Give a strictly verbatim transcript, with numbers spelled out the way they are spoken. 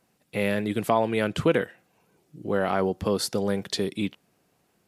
And you can follow me on Twitter, where I will post the link to each